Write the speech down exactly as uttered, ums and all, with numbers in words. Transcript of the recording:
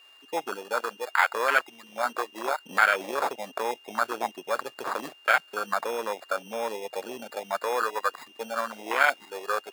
que logró atender a toda la comunidad en dos días, maravilloso, con todos, con más de veinticuatro especialistas, dermatólogos, oftalmólogos, otorrinos, traumatólogos, para que se entiendan una idea, y logró